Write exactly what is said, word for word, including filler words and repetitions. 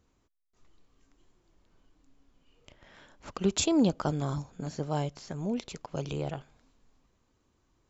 включи мне канал называется мультик валера